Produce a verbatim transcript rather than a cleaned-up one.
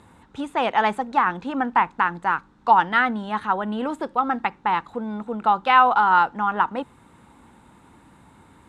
พิเศษอะไรสักอย่างที่มันแตกต่างจากก่อนหน้านี้อะค่ะวันนี้รู้สึกว่ามันแปลกๆคุณคุณกอแก้วนอนหลับไม่